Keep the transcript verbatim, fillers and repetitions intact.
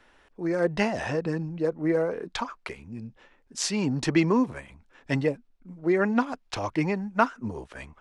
We are dead, and yet we are talking, and seem to be moving, and yet we are not talking and not moving.